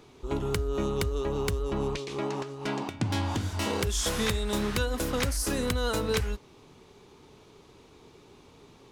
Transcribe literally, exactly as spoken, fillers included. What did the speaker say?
Eşkinin kafasına bir